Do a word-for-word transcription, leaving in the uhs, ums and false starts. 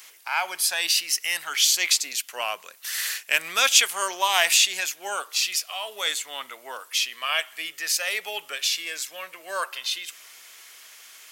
I would say she's in her sixties probably. And much of her life she has worked. She's always wanted to work. She might be disabled, but she has wanted to work. And she's